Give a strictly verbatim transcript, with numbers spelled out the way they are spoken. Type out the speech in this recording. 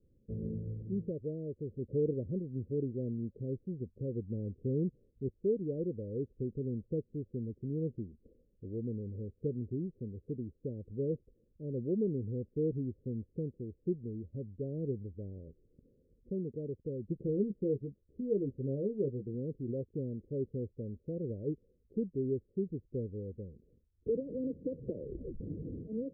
New South Wales has recorded one hundred forty-one new cases of COVID nineteen, with thirty-eight of those people infectious in the community. A woman in her seventies from the city's southwest and a woman in her thirties from central Sydney have died of the virus. Premier Gladys Berejiklian says it's too early to know whether the anti-lockdown protest on Saturday could be a super spreader event. We don't want to stop those.